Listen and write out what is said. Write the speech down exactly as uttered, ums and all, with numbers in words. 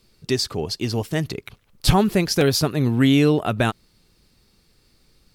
discourse is authentic. Tom thinks there is something real about